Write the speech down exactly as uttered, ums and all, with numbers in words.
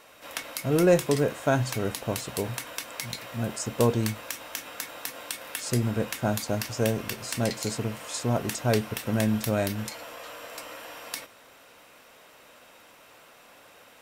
a little bit fatter if possible. It makes the body seem a bit fatter because the snakes are sort of slightly tapered from end to end.